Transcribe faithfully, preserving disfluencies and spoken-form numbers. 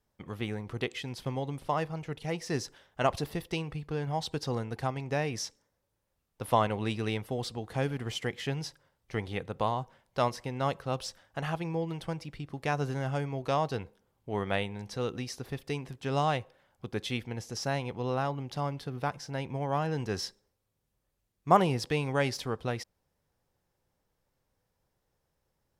revealing predictions for more than five hundred cases and up to fifteen people in hospital in the coming days. The final legally enforceable COVID restrictions, drinking at the bar, dancing in nightclubs, and having more than twenty people gathered in a home or garden, will remain until at least the fifteenth of July, with the Chief Minister saying it will allow them time to vaccinate more islanders. Money is being raised to replace